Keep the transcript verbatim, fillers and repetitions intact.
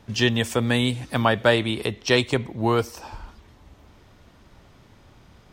Virginia for me and my baby at Jacob Worth